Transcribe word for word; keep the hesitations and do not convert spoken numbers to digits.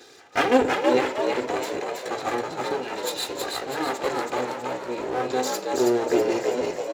I know we have to get it.